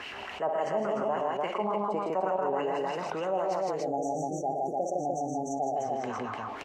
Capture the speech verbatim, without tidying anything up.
La present norma té com a objecte regular la lectura de les coses més pràctiques que no s'han